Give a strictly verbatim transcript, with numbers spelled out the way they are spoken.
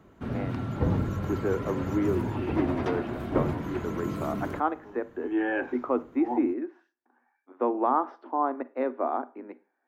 was a, a really shitty version of Don't Fear the Reaper. I can't accept it yeah. because this oh. is the last time ever in the